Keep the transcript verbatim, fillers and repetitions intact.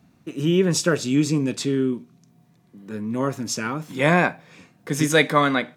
he even starts using the two, the north and south. Yeah, because he's like going like